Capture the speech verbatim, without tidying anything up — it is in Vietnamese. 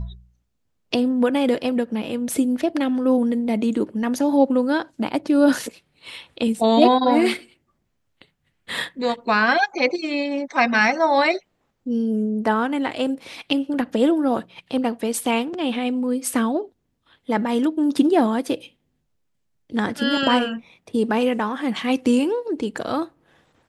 Em bữa nay được em đợt này em xin phép năm luôn nên là đi được năm sáu hôm luôn á, đã chưa? Em stress quá. Ồ, được quá, thế thì thoải mái rồi. Ừm, đó nên là em em cũng đặt vé luôn rồi. Em đặt vé sáng ngày hai mươi sáu là bay lúc chín giờ á chị. Nó chín giờ bay Ừ, thì bay ra đó hàng hai tiếng thì cỡ